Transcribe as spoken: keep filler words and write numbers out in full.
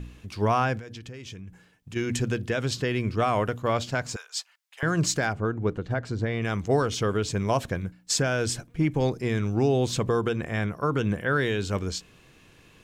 dry vegetation due to the devastating drought across Texas. Karen Stafford with the Texas A and M Forest Service in Lufkin says people in rural, suburban, and urban areas of the state